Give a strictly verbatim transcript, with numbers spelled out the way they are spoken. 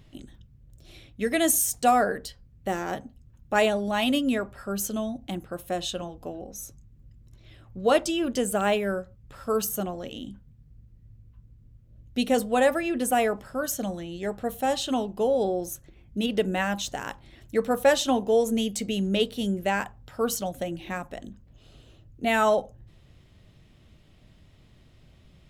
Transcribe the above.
You're going to start that by aligning your personal and professional goals. What do you desire personally? Because whatever you desire personally, your professional goals need to match that. Your professional goals need to be making that personal thing happen. Now,